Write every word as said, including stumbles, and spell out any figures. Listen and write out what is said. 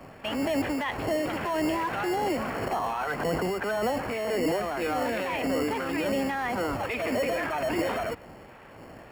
Then from about two to four in the afternoon. Oh, I reckon we could work around that. Yeah, yeah, yeah. Okay, well, that's really nice.